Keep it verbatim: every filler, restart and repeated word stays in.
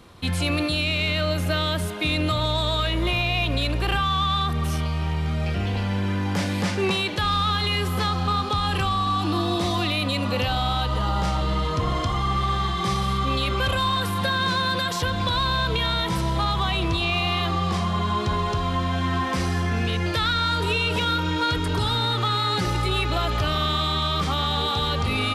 И темнел за спиной Ленинград, медали за оборону Ленинграда. Не просто наша память о войне, металл ее подкован в дни блокады.